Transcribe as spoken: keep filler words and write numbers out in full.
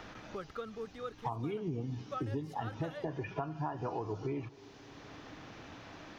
Armenien sind ein fester Bestandteil der europäischen